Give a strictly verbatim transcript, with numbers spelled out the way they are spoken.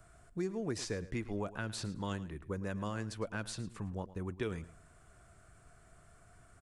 We have always said people were absent-minded when their minds were absent from what they were doing.